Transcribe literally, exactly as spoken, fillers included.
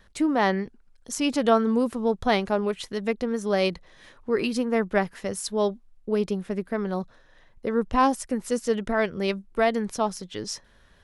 Two men, seated on the movable plank on which the victim is laid, were eating their breakfasts while waiting for the criminal. Their repast consisted apparently of bread and sausages.